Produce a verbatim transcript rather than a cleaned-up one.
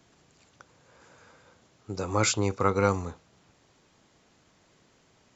домашние программы